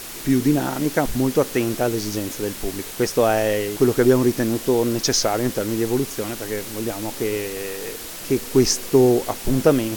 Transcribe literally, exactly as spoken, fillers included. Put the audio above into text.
più dinamica, molto attenta alle esigenze del pubblico. Questo è quello che abbiamo ritenuto necessario in termini di evoluzione, perché vogliamo che, che questo appuntamento